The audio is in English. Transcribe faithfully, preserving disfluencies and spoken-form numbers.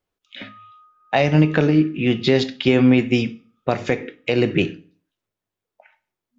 Ironically, you just gave me the perfect alibi.